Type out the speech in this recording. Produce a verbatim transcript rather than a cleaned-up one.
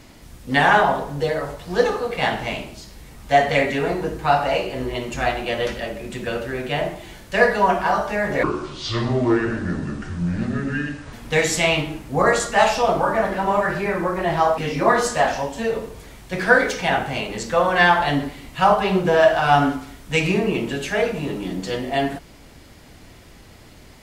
Now there are political campaigns that they're doing with Prop eight and, and trying to get it uh, to go through again. They're going out there, they're assimilating in the community. They're saying, we're special and we're going to come over here and we're going to help because you're special too. The Courage Campaign is going out and helping the, um, the unions, the trade unions, and, and